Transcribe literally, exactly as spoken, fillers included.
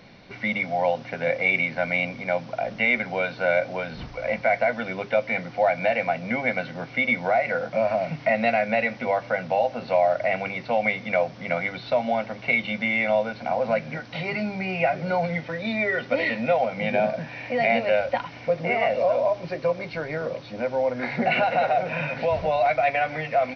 graffiti world to the eighties. I mean, you know, David was, uh, was, in fact, I really looked up to him before I met him. I knew him as a graffiti writer, uh-huh. and then I met him through our friend Balthazar, and when he told me, you know, you know, he was someone from K G B and all this, and I was like, you're kidding me, I've known you for years, but I didn't know him, you know. He like and, knew his uh, stuff. But we yeah, so, often say, don't meet your heroes. You never want to meet your heroes. well, well, I, I mean, I'm, re I'm